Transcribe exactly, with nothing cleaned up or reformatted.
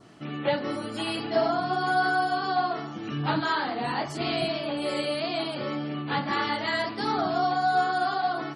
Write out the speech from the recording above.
प्रभु जी तो हमारा छे